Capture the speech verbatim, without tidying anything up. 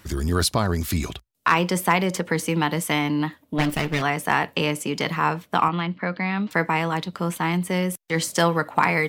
in your aspiring field. I decided to pursue medicine once I realized that A S U did have the online program for biological sciences. You're still required